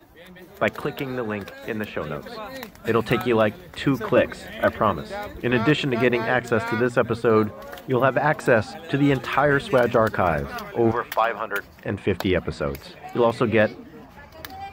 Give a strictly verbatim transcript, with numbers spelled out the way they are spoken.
by clicking the link in the show notes. It'll take you like two clicks, I promise. In addition to getting access to this episode, you'll have access to the entire Swag archive, over five hundred fifty episodes. You'll also get